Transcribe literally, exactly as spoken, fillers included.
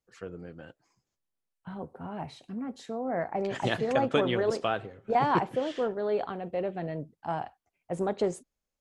for the movement? Oh gosh, I'm not sure. I mean, yeah, I feel like we're really, here. yeah, I feel like we're really on a bit of an, uh, as much as